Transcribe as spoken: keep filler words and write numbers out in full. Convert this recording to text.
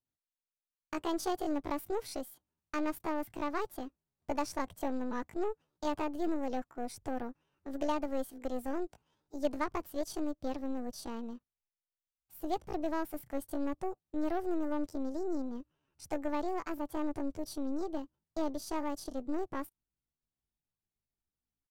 Окончательно проснувшись, она встала с кровати, подошла к темному окну и отодвинула легкую штору, вглядываясь в горизонт, едва подсвеченный первыми лучами. Свет пробивался сквозь темноту неровными ломкими линиями, что говорило о затянутом тучами небе и обещало очередной пас